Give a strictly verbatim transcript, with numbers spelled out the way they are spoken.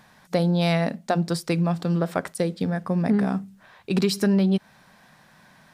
Stejně tam to stigma v tomhle fakt cítím jako mega. Hmm. I když to není